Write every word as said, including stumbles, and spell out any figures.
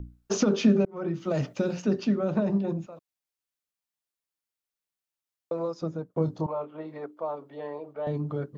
Adesso ci devo riflettere se ci guadagno in salario. Non so se poi tu arrivi e poi vengo e